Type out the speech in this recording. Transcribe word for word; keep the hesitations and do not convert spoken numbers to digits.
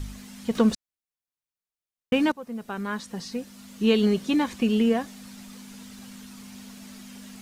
και τον πριν από την Επανάσταση η ελληνική ναυτιλία